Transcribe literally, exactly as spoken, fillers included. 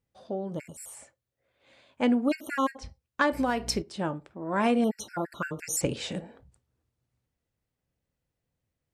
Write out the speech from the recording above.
wholeness. And with that, I'd like to jump right into our conversation.